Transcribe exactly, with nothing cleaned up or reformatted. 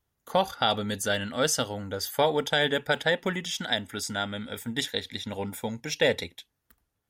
Koch habe mit seinen Äußerungen das Vorurteil der parteipolitischen Einflussnahme im öffentlich-rechtlichen Rundfunk bestätigt.